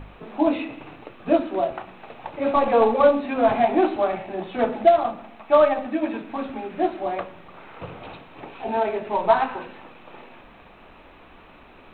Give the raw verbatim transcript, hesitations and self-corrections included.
push this way. If I go one, two, and I hang this way, and then strip it down, all you have to do is just push me this way, and then I get thrown backwards.